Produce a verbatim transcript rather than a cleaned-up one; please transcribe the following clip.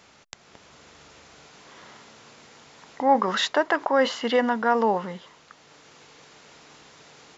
google что такое сиреноголовый